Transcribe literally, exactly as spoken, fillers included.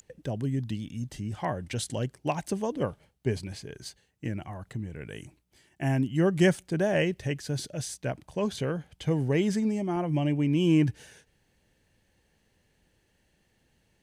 W D E T hard, just like lots of other businesses in our community. And your gift today takes us a step closer to raising the amount of money we need